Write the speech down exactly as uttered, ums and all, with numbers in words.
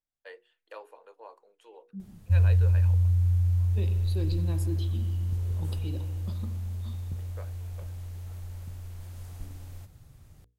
哎，药房的话，工作应该来得还好吧？对，所以现在是挺 OK 的。明白明白。